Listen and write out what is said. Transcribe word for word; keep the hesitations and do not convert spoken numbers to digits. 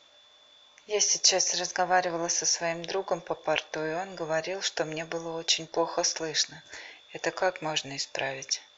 Я сейчас разговаривала со своим другом по порту, и он говорил, что мне было очень плохо слышно. Это как можно исправить?